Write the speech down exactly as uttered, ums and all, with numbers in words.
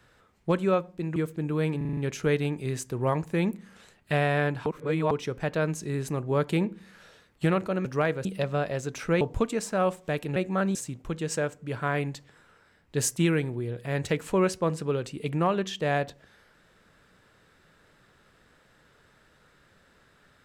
what you have been you have been doing in your trading is the wrong thing, and how where you approach your patterns is not working. You're not going to drive us ever as a trader. Put yourself back in the make money seat. Put yourself behind the steering wheel and take full responsibility. Acknowledge that